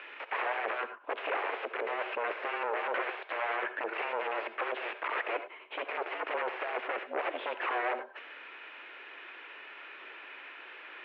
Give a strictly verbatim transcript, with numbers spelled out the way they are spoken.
However, when she asked the pedestrian to see where her star contained in his breeches pocket, he contented himself with what he called